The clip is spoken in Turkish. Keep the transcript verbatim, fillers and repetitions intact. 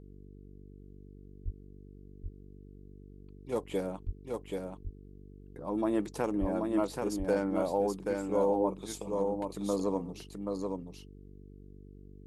Yok ya. Yok ya. Almanya biter mi ya? Almanya Mercedes, biter mi ya? B M W, Audi, B M W, Audi, Audi, Audi, Audi, Audi, Audi, Audi, Audi, Audi, Audi, Audi, Audi, Audi, Audi, Audi,